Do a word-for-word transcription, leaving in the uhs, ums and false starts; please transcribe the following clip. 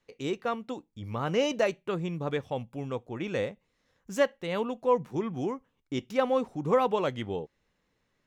এই কামটো ইমানেই দায়িত্বহীনভাৱে সম্পূৰ্ণ কৰিলে যে তেওঁলোকৰ ভুলবোৰ এতিয়া মই শুধৰাব লাগিব